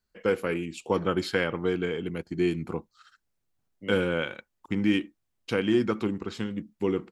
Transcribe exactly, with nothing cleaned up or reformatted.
e fai squadra riserve e le, le metti dentro. Mm. Eh, quindi, cioè, lì hai dato l'impressione di voler